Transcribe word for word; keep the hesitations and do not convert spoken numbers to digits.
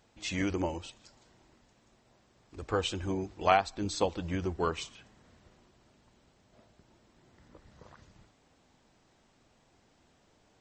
to you the most, the person who last insulted you the worst.